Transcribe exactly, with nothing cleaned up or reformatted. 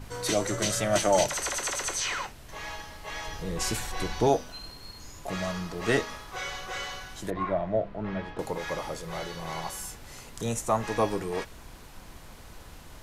違う曲にしてみましょう。えー、シフトとコマンドで左側も同じところから始まります。インスタントダブルを